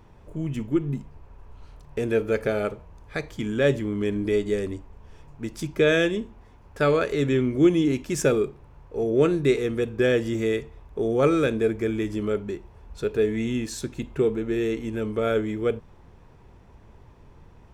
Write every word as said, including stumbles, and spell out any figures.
kuuji goɗɗi e nder Dakar hakkillaji mumen ndeƴani ɓe cikkani tawa eɓe goni e kisal wonde e beddaji he walla nder galleji mabɓe so tawi sukittoɓe ɓe ina mbawi wadde